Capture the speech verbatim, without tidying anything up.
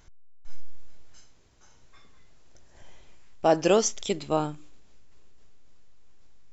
подростки два